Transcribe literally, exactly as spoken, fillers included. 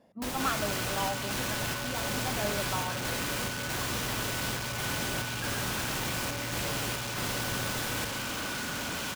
มึงก็มาเลยรอกูที่มันเที่ยงที่ก็เดินรอเลย